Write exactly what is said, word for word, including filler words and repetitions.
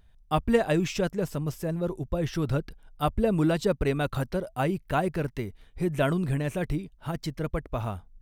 आपल्या आयुष्यातल्या समस्यांवर उपाय शोधत आपल्या मुलाच्या प्रेमाखातर आई काय करते हे जाणून घेण्यासाठी हा चित्रपट पहा.